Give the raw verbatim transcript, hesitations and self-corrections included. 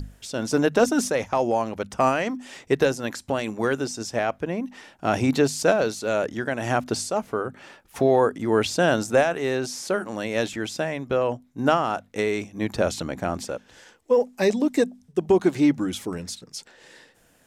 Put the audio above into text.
And it doesn't say how long of a time. It doesn't explain where this is happening. Uh, he just says uh, you're going to have to suffer for your sins. That is certainly, as you're saying, Bill, not a New Testament concept. Well, I look at the book of Hebrews, for instance.